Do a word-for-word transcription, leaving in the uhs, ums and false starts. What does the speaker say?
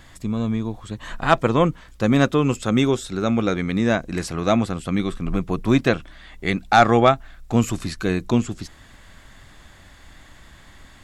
estimado amigo José. Ah, perdón, también a todos nuestros amigos les damos la bienvenida y les saludamos a nuestros amigos que nos ven por Twitter en arroba con su fiscal, con su fiscal.